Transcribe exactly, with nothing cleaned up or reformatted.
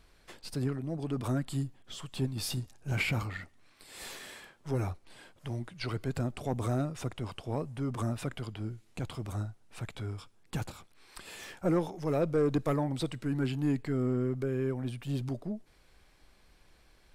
c'est-à-dire le nombre de brins qui soutiennent ici la charge. Voilà, donc je répète, hein, trois brins facteur trois, deux brins facteur deux, quatre brins facteur quatre. Alors voilà, ben, des palans comme ça, tu peux imaginer que ben, on les utilise beaucoup.